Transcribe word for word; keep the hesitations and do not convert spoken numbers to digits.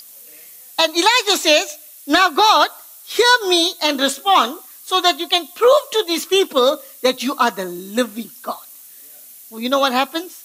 And Elijah says, now God, hear me and respond so that you can prove to these people that you are the living God. Well, you know what happens?